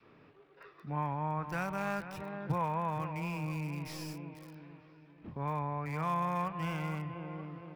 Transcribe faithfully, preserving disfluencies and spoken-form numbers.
مادرت با نیست پایانه